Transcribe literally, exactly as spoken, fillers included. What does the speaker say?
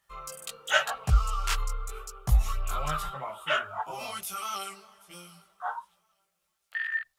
I want to talk about food. One more time, yeah.